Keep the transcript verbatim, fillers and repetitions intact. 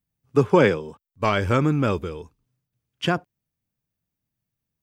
The Whale by Herman Melville. Chapter